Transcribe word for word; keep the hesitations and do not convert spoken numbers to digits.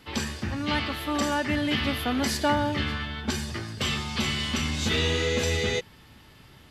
And like a fool I believed her from the start. She